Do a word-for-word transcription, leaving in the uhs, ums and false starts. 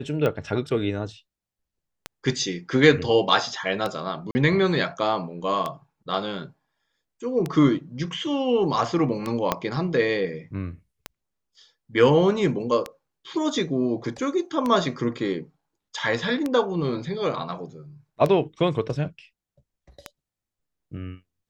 좀 더 약간 자극적이긴 하지. 그치. 그게 음. 더 맛이 잘 나잖아. 물냉면은 약간 뭔가 나는 조금 그 육수 맛으로 먹는 것 같긴 한데 음. 면이 뭔가 풀어지고 그 쫄깃한 맛이 그렇게 잘 살린다고는 생각을 안 하거든. 나도 그건 그렇다 생각해. 음.